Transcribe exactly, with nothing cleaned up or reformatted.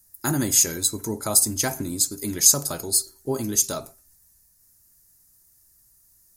Anime shows were broadcast in Japanese with English subtitles or English dub.